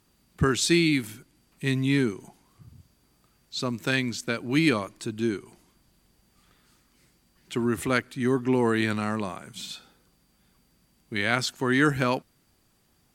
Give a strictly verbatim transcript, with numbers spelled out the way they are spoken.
perceive in you some things that we ought to do to reflect your glory in our lives. We ask for your help.